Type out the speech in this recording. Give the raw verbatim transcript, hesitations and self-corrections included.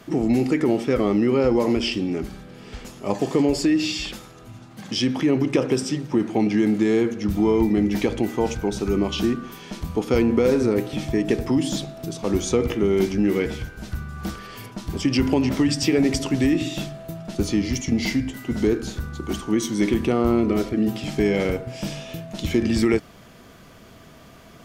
Pour vous montrer comment faire un muret à War Machine. Alors pour commencer, j'ai pris un bout de carte plastique, vous pouvez prendre du M D F, du bois ou même du carton forge, je pense que ça doit marcher, pour faire une base qui fait quatre pouces, ce sera le socle du muret. Ensuite je prends du polystyrène extrudé, ça c'est juste une chute toute bête, ça peut se trouver si vous avez quelqu'un dans la famille qui fait, euh, qui fait de l'isolation.